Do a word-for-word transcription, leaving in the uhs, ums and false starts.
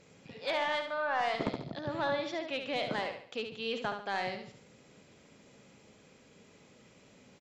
Yeah, I know, right? The Malaysia can get like K K sometimes.